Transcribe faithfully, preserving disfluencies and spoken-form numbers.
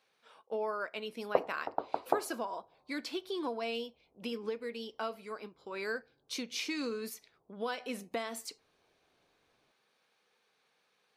or anything like that. First of all, you're taking away the liberty of your employer to choose what is best